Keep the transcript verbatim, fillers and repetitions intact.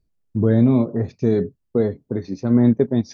Bueno, este, pues precisamente pensé